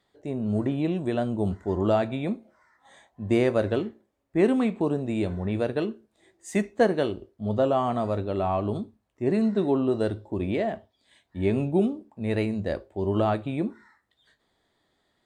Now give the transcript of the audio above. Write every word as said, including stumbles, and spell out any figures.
முடியில் விளங்கும் பொருளாகியும் தேவர்கள், பெருமை பொருந்திய முனிவர்கள், சித்தர்கள் முதலானவர்களாலும் தெரிந்து கொள்ளுதற்குரிய எங்கும் நிறைந்த பொருளாகியும்